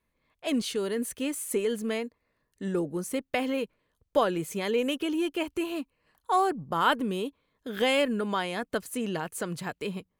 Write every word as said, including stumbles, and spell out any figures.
Insurance کے sales man لوگوں سے پہلے پالیسیاں لینے کے لیے کہتے ہیں اور بعد میں غیر نمایاں تفصیلات سمجھاتے ہیں۔